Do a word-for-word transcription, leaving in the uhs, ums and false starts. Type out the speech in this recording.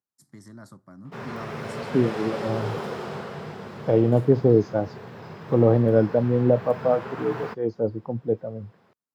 espese la sopa, ¿no? Y la otra sí Sí, hay suena. una, hay una que se deshace. Por lo general también la papa criolla se deshace completamente.